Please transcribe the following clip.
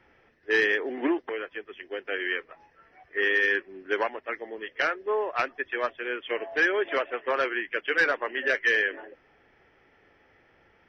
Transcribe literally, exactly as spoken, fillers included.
eh, un grupo de las ciento cincuenta viviendas. Eh, le vamos a estar comunicando, antes se va a hacer el sorteo y se va a hacer toda la verificación de la familia que